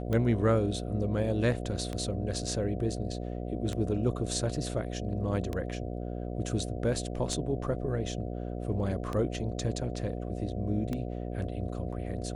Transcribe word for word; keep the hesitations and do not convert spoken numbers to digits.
When we rose and the mayor left us for some necessary business, it was with a look of satisfaction in my direction, which was the best possible preparation for my approaching tete-a-tete with his moody and incomprehensible